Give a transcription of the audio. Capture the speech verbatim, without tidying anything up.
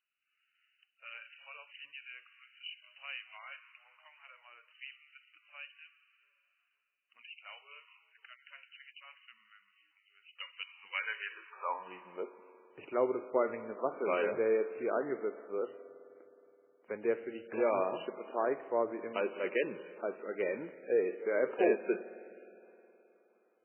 Äh, voll auf Linie der kommunistischen Partei. Wahlen in Hongkong hat er mal als Wesen bezeichnet. Und ich glaube, wir können keine Jackie Chan-Filme mehr machen. Ich glaube, wenn es so weitergeht, ist es auch ein Riesenwitz. Ich glaube, das ist vor allen Dingen eine Waffe, wenn der jetzt hier eingesetzt wird. Wenn der für die kommunistische ja. Partei quasi im als Agent, als Agent, ey, ist der Erfolg.